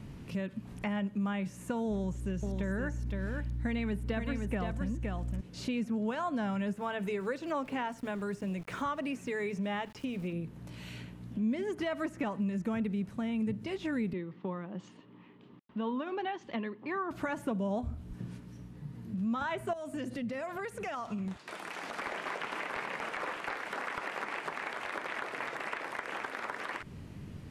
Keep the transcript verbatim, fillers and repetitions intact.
And my soul sister, sister, her name is Deborah, her name Skelton. Is Deborah Skelton. She's well known as one of the original cast members in the comedy series Mad T V. Miz Deborah Skelton is going to be playing the didgeridoo for us. The luminous and irrepressible, my soul sister, Deborah Skelton.